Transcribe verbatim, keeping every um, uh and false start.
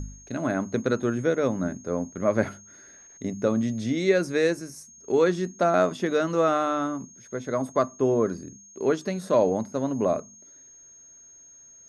que não é uma temperatura de verão, né? Então, primavera. Então, de dia, às vezes, hoje tá chegando a, acho que vai chegar uns quatorze. Hoje tem sol, ontem tava nublado.